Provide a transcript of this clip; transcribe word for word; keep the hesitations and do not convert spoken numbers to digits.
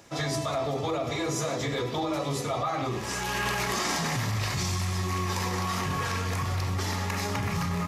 Para compor a mesa, diretora dos trabalhos.